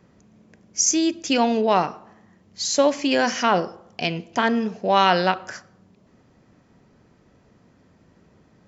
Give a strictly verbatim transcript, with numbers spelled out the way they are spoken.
See Tiong Wah, Sophia Hull and Tan Hwa Luck